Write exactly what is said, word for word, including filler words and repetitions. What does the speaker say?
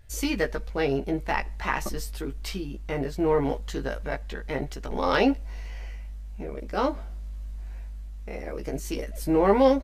see that the plane in fact passes through T and is normal to the vector and to the line. Here we go. There we can see it's normal.